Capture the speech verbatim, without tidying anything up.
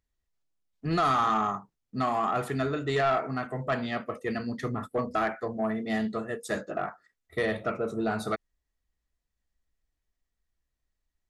No, no, al final del día una compañía pues tiene muchos más contactos, movimientos, etcétera, que estar de freelancer.